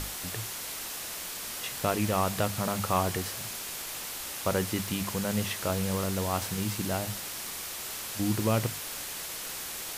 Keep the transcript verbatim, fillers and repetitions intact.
शिकारी रात का खाना खा हटे सन, पर अजे तक उन्होंने शिकारियों वाला लिबास नहीं सी लाया। बूट बाट